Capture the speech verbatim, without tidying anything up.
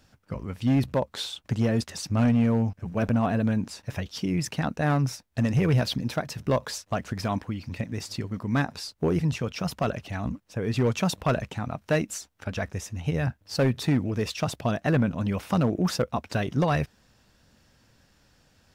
We've got reviews box, videos, testimonial, the webinar element, F A Qs, countdowns. And then here we have some interactive blocks. Like for example, you can connect this to your Google Maps or even to your Trustpilot account. So as your Trustpilot account updates, if I drag this in here, so too will this Trustpilot element on your funnel also update live.